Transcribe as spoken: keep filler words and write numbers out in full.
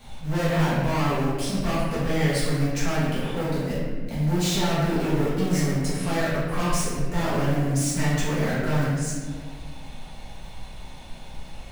Red Hot Bar will keep off the bears when they try to get hold of it, and we shall be able easily to fire across it without letting them snatch away our guns.